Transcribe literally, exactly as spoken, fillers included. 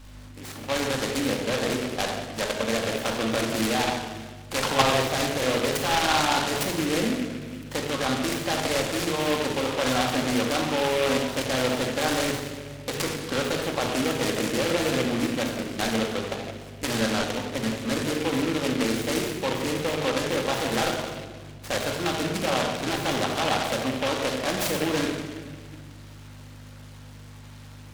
Poi vedete qui ya se podría hacer esta contabilidad que jugadores están, pero de, esa, de ese nivel, centrocampista creativo, que puede jugar en el medio campo, cerca de los centrales, es que creo que este partido que el diario de República al final de los total, en el largo, en el primer tiempo un noventa y seis por ciento de potencia de pases largos. O sea, esta es una crítica, una salvajada, o sea, es un jugador que está seguro en